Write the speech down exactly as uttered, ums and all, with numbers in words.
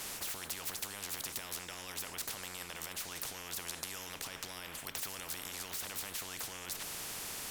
for a deal for three hundred fifty thousand dollars that was coming in that eventually closed. There was a deal in the pipeline with the Philadelphia Eagles that eventually closed.